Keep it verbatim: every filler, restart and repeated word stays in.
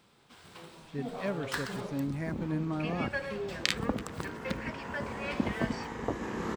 Did ever such a thing happen in my life?